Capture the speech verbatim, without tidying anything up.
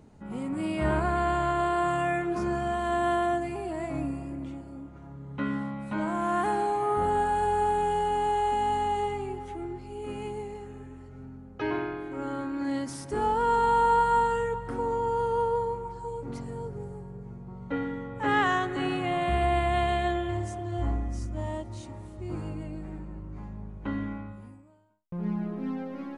In the arms of the angel, fly away from here, from this dark, cold hotel room, and the endlessness that you fear.